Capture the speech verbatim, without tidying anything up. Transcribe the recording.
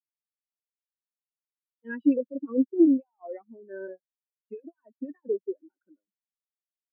那是一个非常重要，然后呢，绝大绝大多数人吧，可能